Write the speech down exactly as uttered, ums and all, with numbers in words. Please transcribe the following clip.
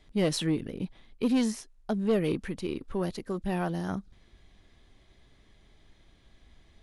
Yes, really, it is a very pretty poetical parallel.